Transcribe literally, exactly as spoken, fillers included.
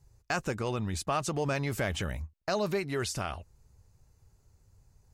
Ethical and responsible manufacturing. Elevate your style.